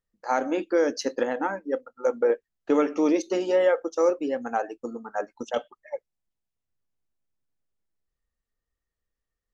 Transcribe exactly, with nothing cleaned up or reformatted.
धार्मिक क्षेत्र है ना, या मतलब केवल टूरिस्ट ही है या कुछ और भी है? मनाली, कुल्लू मनाली, कुछ आपको है?